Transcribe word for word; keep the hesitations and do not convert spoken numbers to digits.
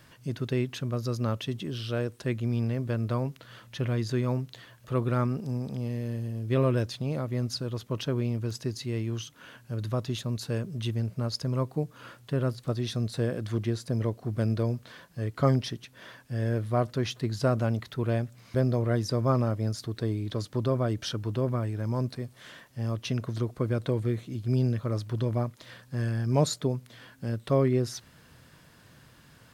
I tutaj trzeba zaznaczyć, że te gminy będą czy realizują program wieloletni, a więc rozpoczęły inwestycje już w dwa tysiące dziewiętnastym roku, teraz w dwa tysiące dwudziestym roku będą kończyć. Wartość tych zadań, które będą realizowane, a więc tutaj rozbudowa i przebudowa i remonty odcinków dróg powiatowych i gminnych oraz budowa mostu, to jest